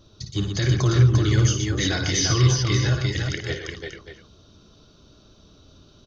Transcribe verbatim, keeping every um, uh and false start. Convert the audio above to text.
Intercolor curioso de la que solo queda el primero.